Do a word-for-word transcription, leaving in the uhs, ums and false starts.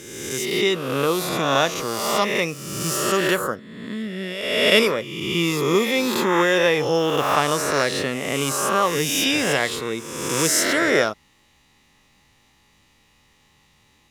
kid knows too much or something. He's so different. Anyway, he's moving to where they hold the final selection, and he smells, he sees actually, wisteria.